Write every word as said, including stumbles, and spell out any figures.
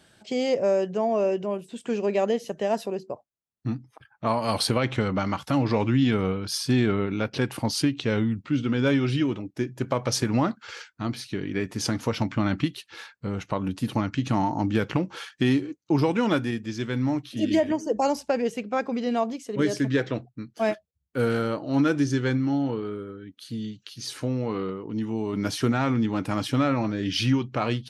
Qui est, dans, heu, dans tout ce que je regardais et cetera sur le sport. Mmh. Alors alors c'est vrai que, bah, Martin aujourd'hui, heu, c'est, heu, l'athlète français qui a eu le plus de médailles aux J O, donc tu es tu es pas passé loin, hein, puisqu'il a été cinq fois champion olympique. Heu, je parle de titre olympique en en biathlon et aujourd'hui on a des des événements qui Le biathlon, c'est pardon, c'est pas c'est pas combiné nordique, c'est le oui, biathlon. c'est le biathlon. Mmh. Ouais. Heu, on a des événements, heu, qui qui se font, heu, au niveau national, au niveau international. On a les J O de Paris